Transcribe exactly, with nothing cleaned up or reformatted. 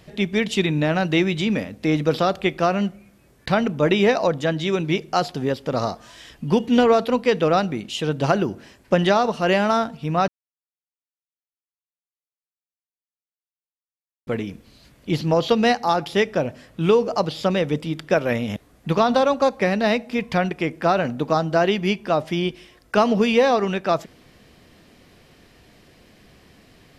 शक्तिपीठ श्री नैना देवी जी में तेज बरसात के कारण ठंड बढ़ी है और जनजीवन भी अस्त व्यस्त रहा। गुप्त नवरात्रों के दौरान भी श्रद्धालु पंजाब, हरियाणा, हिमाचल पड़ी। इस मौसम में आग सेक कर लोग अब समय व्यतीत कर रहे हैं। दुकानदारों का कहना है कि ठंड के कारण दुकानदारी भी काफी कम हुई है और उन्हें काफी